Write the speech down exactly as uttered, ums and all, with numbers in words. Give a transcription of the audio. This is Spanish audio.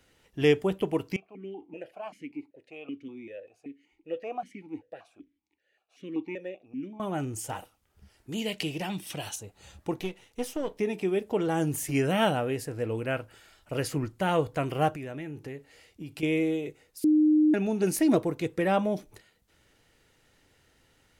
Le he puesto por título una frase que escuché el otro día. Dice, no temas ir despacio, solo teme no avanzar. Mira qué gran frase, porque eso tiene que ver con la ansiedad a veces de lograr resultados tan rápidamente y que se el mundo encima porque esperamos